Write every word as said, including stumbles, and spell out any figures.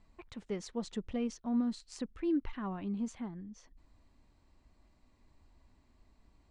The effect of this was to place almost supreme power in his hands.